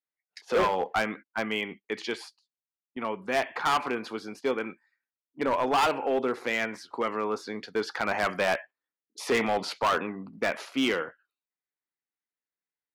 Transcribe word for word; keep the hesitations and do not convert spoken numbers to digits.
So yeah. I'm, I mean, it's just, you know, that confidence was instilled, and you know, a lot of older fans, whoever listening to this, kind of have that same old Spartan, that fear.